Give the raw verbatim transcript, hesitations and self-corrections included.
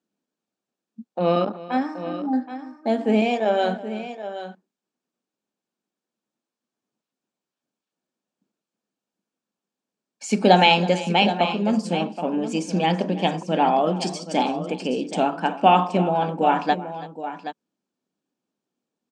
Oh, ah, è vero. Sicuramente, secondo me i Pokémon sono famosissimi anche perché ancora oggi c'è gente che gioca a Pokémon, guarda